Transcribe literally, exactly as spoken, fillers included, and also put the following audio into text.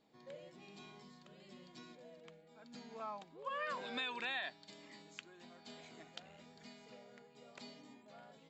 Wow. Wow. 매우래.